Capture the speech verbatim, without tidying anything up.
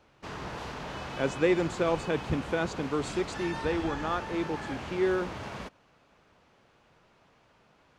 As they themselves had confessed in verse sixty, they were not able to hear